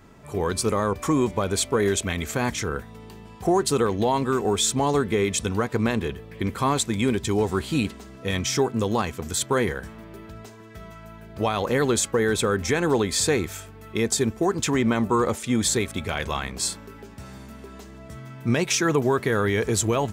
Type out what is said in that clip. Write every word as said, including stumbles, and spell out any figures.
cords that are approved by the sprayer's manufacturer. Cords that are longer or smaller gauge than recommended can cause the unit to overheat and shorten the life of the sprayer. While airless sprayers are generally safe, it's important to remember a few safety guidelines. Make sure the work area is well